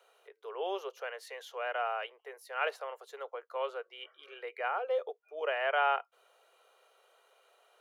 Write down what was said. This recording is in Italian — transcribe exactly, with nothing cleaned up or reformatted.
doloso, cioè nel senso era intenzionale, stavano facendo qualcosa di illegale, oppure era